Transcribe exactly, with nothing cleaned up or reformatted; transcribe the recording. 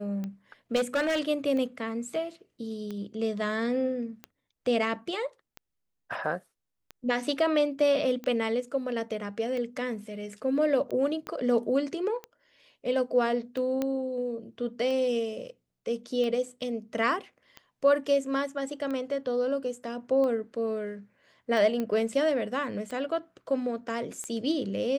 ¿Ves cuando alguien tiene cáncer y le dan terapia? Ajá. Básicamente el penal es como la terapia del cáncer, es como lo único, lo último en lo cual tú, tú te, te quieres entrar, porque es más básicamente todo lo que está por, por la delincuencia de verdad, no es algo como tal civil,